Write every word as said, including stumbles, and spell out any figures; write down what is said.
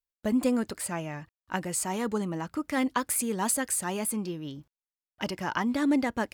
Penting untuk saya agar saya boleh melakukan aksi lasak saya sendiri. Adakah anda mendapat